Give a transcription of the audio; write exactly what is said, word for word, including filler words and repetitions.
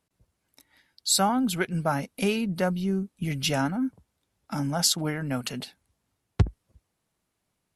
Songs written by A. W. Urjana, unless where noted.